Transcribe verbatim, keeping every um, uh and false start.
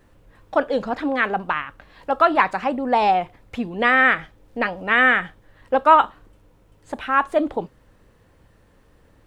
คนอื่นเขาทำงานลำบากแล้วก็อยากจะให้ดูแลผิวหน้าหนังหน้าแล้วก็สภาพเส้นผม